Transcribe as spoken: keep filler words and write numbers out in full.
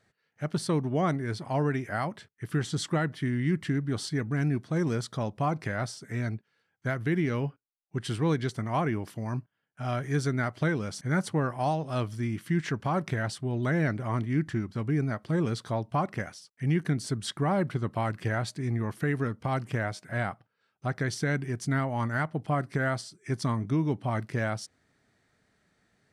Episode one is already out. If you're subscribed to YouTube, you'll see a brand new playlist called Podcasts, and that video, which is really just an audio form, uh, is in that playlist. And that's where all of the future podcasts will land on YouTube. They'll be in that playlist called Podcasts. And you can subscribe to the podcast in your favorite podcast app. Like I said, it's now on Apple Podcasts, it's on Google Podcasts.